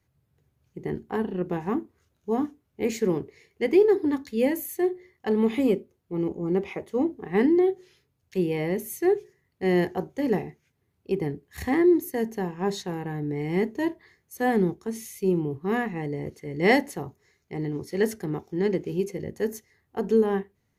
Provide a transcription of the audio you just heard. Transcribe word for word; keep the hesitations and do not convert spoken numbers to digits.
إذن أربعة وعشرون. لدينا هنا قياس المحيط ونبحث عن قياس الضلع. إذن خمسة عشر متر سنقسمها على ثلاثة، لأن يعني المثلث كما قلنا لديه ثلاثة أضلاع.